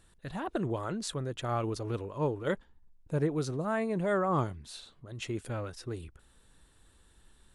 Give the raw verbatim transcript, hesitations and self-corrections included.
It happened once, when the child was a little older, that it was lying in her arms when she fell asleep.